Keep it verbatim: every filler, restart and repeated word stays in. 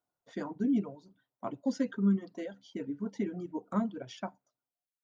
fait en deux mille onze par le conseil communautaire qui avait voté le niveau un de la charte.